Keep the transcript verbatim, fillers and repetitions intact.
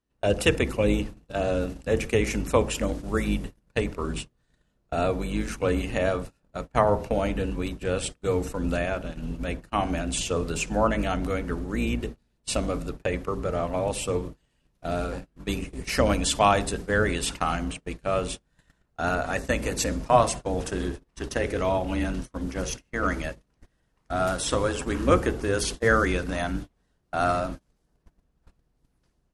Uh, typically, uh, education folks don't read papers. Uh, we usually have a PowerPoint, and we just go from that and make comments. So this morning I'm going to read some of the paper, but I'll also uh, be showing slides at various times because uh, I think it's impossible to, to take it all in from just hearing it. Uh, so as we look at this area then, uh,